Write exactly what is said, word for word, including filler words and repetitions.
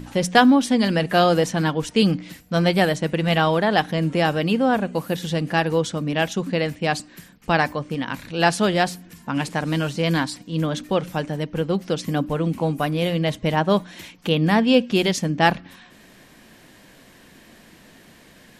Estamos en el mercado de San Agustín, donde ya desde primera hora la gente ha venido a recoger sus encargos o mirar sugerencias para cocinar. Las ollas van a estar menos llenas y no es por falta de productos, sino por un compañero inesperado que nadie quiere sentar